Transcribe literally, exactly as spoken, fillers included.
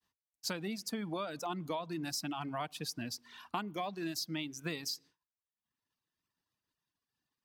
So these two words, ungodliness and unrighteousness, ungodliness means this: